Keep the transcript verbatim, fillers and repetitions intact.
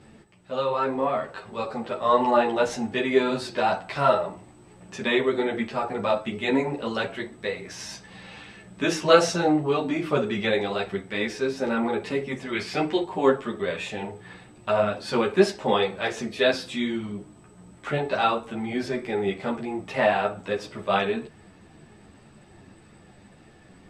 Hello, I'm Mark. Welcome to online lesson videos dot com. Today we're going to be talking about beginning electric bass. This lesson will be for the beginning electric bassist, and I'm going to take you through a simple chord progression. Uh, so at this point I suggest you print out the music and the accompanying tab that's provided.